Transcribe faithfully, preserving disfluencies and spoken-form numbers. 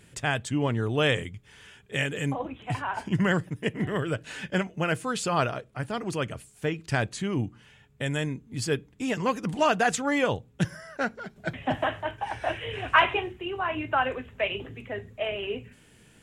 tattoo on your leg. And, and oh, yeah. You remember, remember that? And when I first saw it, I, I thought it was like a fake tattoo. And then you said, Ian, look at the blood. That's real. I can see why you thought it was fake because, A,